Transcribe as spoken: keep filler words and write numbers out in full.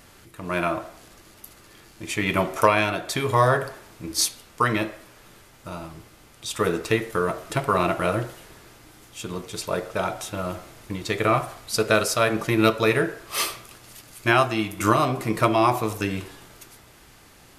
come right out. Make sure you don't pry on it too hard and spring it, um, destroy the taper, temper on it rather. It should look just like that uh, when you take it off. Set that aside and clean it up later. Now the drum can come off of the